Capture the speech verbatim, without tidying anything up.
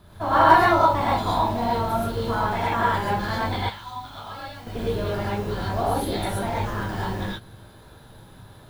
แต่ว่าระบบแผนของเรามีความแตกต่างกันนะคะแต่ห้องแต่ว่ายังเป็นเดียวกันอยู่นะว่าเสียงจะไม่แตกต่างกันนะ